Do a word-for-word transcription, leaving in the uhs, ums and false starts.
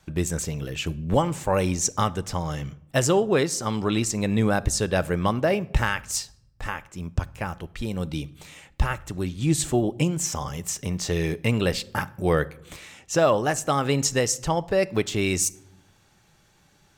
Business English, one phrase at a time. As always, I'm releasing a new episode every Monday, packed, packed, impaccato, pieno di, packed with useful insights into English at work. So let's dive into this topic, which is